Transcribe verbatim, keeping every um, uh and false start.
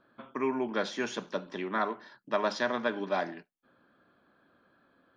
Una prolongació septentrional de la Serra de Godall.